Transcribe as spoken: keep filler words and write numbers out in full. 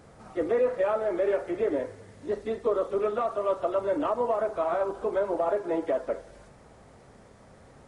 कि मेरे ख्याल में, मेरे अकीदे में जिस चीज को रसूलुल्लाह सल्लल्लाहु अलैहि वसल्लम ने नामुबारक कहा है उसको मैं मुबारक नहीं कह सकता।